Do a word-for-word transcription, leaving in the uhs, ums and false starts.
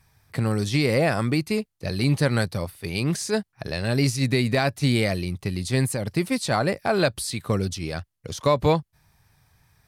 tecnologie e ambiti, dall'Internet of Things, all'analisi dei dati e all'intelligenza artificiale, alla psicologia. Lo scopo?